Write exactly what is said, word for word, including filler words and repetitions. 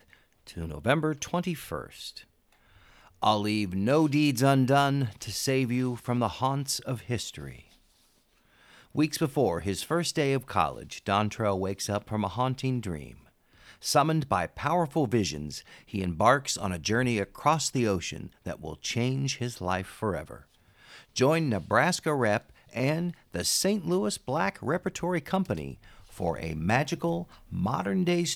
to November twenty-first. I'll leave no deeds undone to save you from the haunts of history. Weeks before his first day of college, Dontrell wakes up from a haunting dream. Summoned by powerful visions, he embarks on a journey across the ocean that will change his life forever. Join Nebraska Rep and the Saint Louis Black Repertory Company for a magical, modern-day